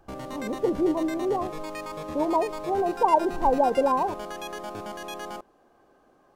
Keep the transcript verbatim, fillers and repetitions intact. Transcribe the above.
รู้สึกทีมวันนี้หรือยังรู้ไหมว่าน้องจอยเป็นข่าวใหญ่ไปแล้ว